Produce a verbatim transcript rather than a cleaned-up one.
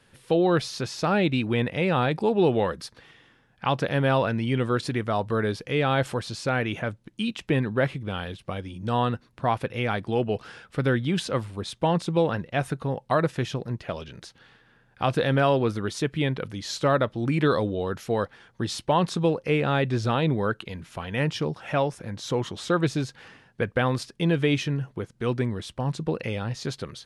four Society Win A I Global Awards. AltaML and the University of Alberta's A I for Society have each been recognized by the non-profit A I Global for their use of responsible and ethical artificial intelligence. AltaML was the recipient of the Startup Leader Award for responsible A I design work in financial, health, and social services that balanced innovation with building responsible A I systems.